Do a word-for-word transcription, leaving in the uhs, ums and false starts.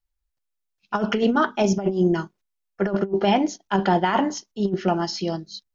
El clima és benigne, però propens a cadarns i inflamacions.